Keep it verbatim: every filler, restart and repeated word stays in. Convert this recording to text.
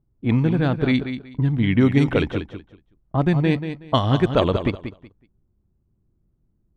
ഇന്നലെ രാത്രി ഞാൻ വീഡിയോ ഗെയിം കളിച്ചു. അതെന്നെ ആകെ തളർത്തി.